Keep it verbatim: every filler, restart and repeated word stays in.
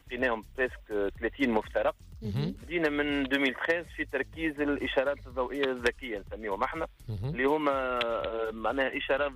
لقيناهم بريسك ثلاثين مفترق. بدينا من ألفين وثلاثة عشر في تركيز الاشارات الضوئيه الذكيه نسميهم احنا اللي هما معناها اشارات